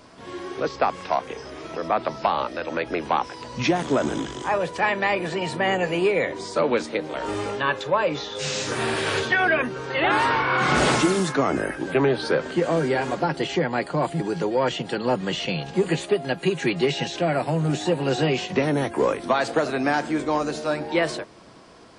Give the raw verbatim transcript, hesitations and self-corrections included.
Let's stop talking. We're about to bond. That'll make me vomit. Jack Lemmon. I was Time Magazine's Man of the Year. So was Hitler. Not twice. Shoot him! James Garner. Give me a sip. Yeah, oh, yeah, I'm about to share my coffee with the Washington Love Machine. You could spit in a Petri dish and start a whole new civilization. Dan Aykroyd. Vice President Matthews going to this thing? Yes, sir.